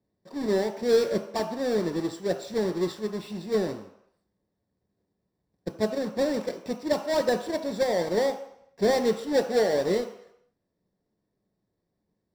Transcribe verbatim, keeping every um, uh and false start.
qualcuno che è padrone delle sue azioni, delle sue decisioni, è padrone, padrone che tira fuori dal suo tesoro, che è nel suo cuore,